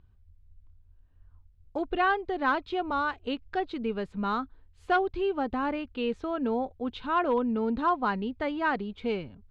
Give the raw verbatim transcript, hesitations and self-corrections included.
ઉપરાંત રાજ્યમાં એક જ દિવસમાં સૌથી વધારે કેસોનો ઉછાળો નોંધાવવાની તૈયારી છે.